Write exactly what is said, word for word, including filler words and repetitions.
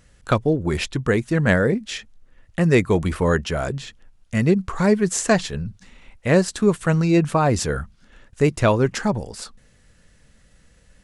couple wish to break their marriage, and they go before a judge, and in private session, as to a friendly adviser, they tell their troubles.